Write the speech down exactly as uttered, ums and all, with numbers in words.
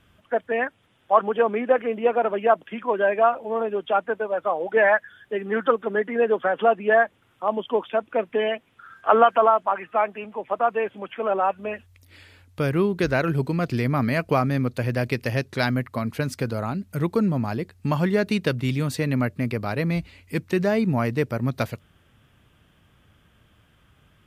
करते हैं और मुझे उम्मीद है कि इंडिया का रवैया ठीक हो जाएगा। उन्होंने जो चाहते थे वैसा हो गया है। एक न्यूट्रल कमेटी ने जो फैसला दिया है हम उसको एक्सेप्ट करते हैं। अल्लाह ताला पाकिस्तान टीम को फतह दे इस मुश्किल हालात में। पेरू के दारुल हुकूमत लेमा में अक़वाम मुत्तहिदा के तहत क्लाइमेट कॉन्फ्रेंस के दौरान रुकन ममालिक माहौलियाती तब्दीलियों से निमटने के बारे में इब्तिदाई मुआहदे पर मुत्तफ़िक़।